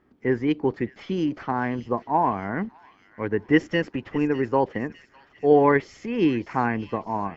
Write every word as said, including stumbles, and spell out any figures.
is equal to t times the r, or the distance between the resultants, or c times the r.